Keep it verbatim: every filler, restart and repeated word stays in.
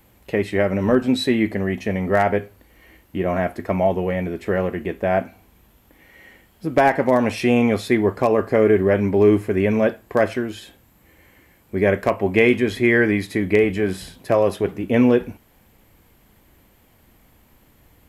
In case you have an emergency, you can reach in and grab it. You don't have to come all the way into the trailer to get that. The back of our machine, you'll see we're color coded red and blue for the inlet pressures. We got a couple gauges here. These two gauges tell us what the inlet